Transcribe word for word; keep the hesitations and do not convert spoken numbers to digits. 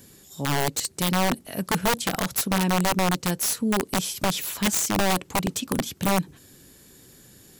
denn äh, gehört ja auch zu meinem Leben mit dazu. Ich mich fasziniert Politik und ich bin